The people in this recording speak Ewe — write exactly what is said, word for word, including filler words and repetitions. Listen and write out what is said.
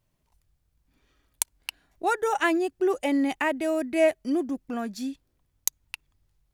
Woɖo anyikplu ene aɖewo ɖe nuɖukplɔ dzi.